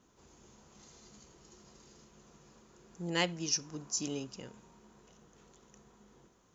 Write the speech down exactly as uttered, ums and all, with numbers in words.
ненавижу будильники